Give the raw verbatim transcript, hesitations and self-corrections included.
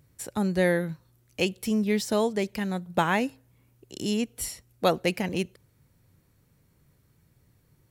under eighteen years old, they cannot buy, eat, well, they can eat